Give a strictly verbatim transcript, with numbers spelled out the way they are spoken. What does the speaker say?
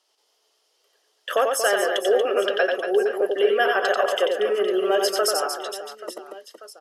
Trotz seiner Drogen- und Alkoholprobleme hat er auf der Bühne niemals versagt.